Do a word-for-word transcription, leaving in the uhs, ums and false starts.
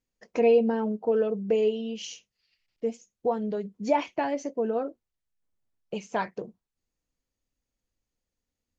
crema, un color beige. Entonces, cuando ya está de ese color, exacto.